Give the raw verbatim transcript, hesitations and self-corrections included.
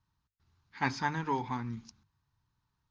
حسن روحانی